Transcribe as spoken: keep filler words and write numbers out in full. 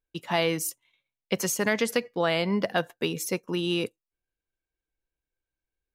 because it's a synergistic blend of basically